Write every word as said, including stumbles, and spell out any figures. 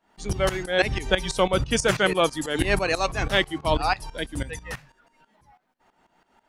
With everything, man. Thank you. Thank you so much. Kiss F M loves you, baby. Yeah, buddy. I love them. Thank you, Paulie. Right. Thank you, man. Take care.